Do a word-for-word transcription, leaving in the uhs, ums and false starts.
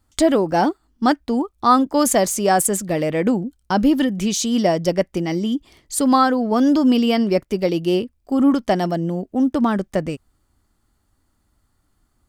ಕುಷ್ಠರೋಗ ಮತ್ತು ಆಂಕೋಸರ್ಸಿಯಾಸಿಸ್‌ಗಳೆರಡೂ ಅಭಿವೃದ್ಧಿಶೀಲ ಜಗತ್ತಿನಲ್ಲಿ ಸುಮಾರು ಒಂದು ಮಿಲಿಯನ್ ವ್ಯಕ್ತಿಗಳಿಗೆ ಕುರುಡುತನವನ್ನು ಉಂಟುಮಾಡುತ್ತದೆ.